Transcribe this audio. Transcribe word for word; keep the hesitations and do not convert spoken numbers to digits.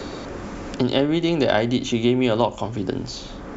in everything that I did she gave me a lot of confidence